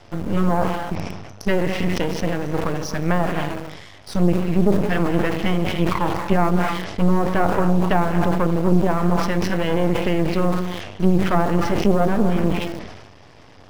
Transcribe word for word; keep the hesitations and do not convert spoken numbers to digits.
non ho le riuscite dopo l'S M R. Sono dei video che faremo divertenti, di coppia, di nuota ogni tanto quando vogliamo, senza avere il peso di farli settimanalmente.